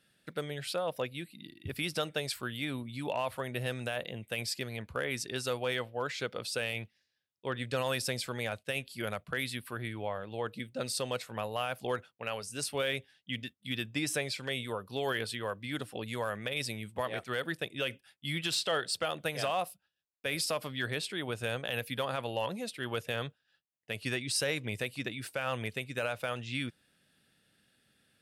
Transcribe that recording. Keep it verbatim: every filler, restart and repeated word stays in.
him yourself. Like you, if he's done things for you, you offering to him that in thanksgiving and praise is a way of worship of saying, Lord, you've done all these things for me. I thank you and I praise you for who you are. Lord, you've done so much for my life. Lord, when I was this way, you did you did these things for me. You are glorious. You are beautiful. You are amazing. You've brought yep. me through everything. Like you just start spouting things yeah. off based off of your history with him. And if you don't have a long history with him, thank you that you saved me. Thank you that you found me. Thank you that I found you.